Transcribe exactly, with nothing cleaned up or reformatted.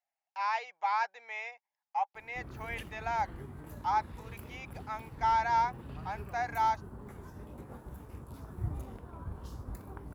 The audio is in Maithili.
आई बाद में अपने छोड़ देलक आ तुर्कीक अंकारा अंतरराष्ट्रीय